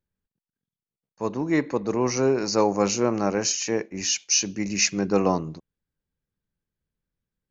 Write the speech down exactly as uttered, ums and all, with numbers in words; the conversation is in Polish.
"Po długiej podróży zauważyłem nareszcie, iż przybiliśmy do lądu."